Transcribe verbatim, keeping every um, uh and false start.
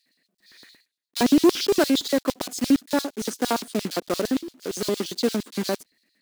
Pani Urszula jeszcze jako pacjentka została fundatorem, założycielem fundacji